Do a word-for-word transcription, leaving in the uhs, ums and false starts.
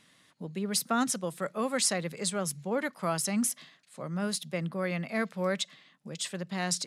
will be responsible for oversight of Israel's border crossings, foremost Ben Gurion Airport, which for the past